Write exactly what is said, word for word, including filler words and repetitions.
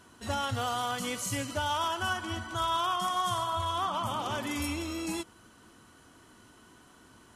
Она не всегда на видна.